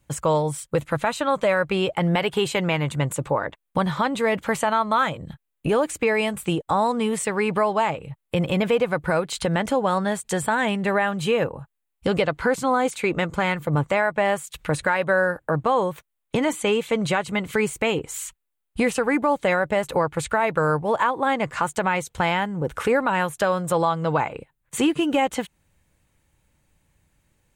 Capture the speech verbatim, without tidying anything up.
Goals with professional therapy and medication management support. one hundred percent online. You'll experience the all-new Cerebral Way, an innovative approach to mental wellness designed around you. You'll get a personalized treatment plan from a therapist, prescriber, or both in a safe and judgment-free space. Your Cerebral therapist or prescriber will outline a customized plan with clear milestones along the way, so you can get to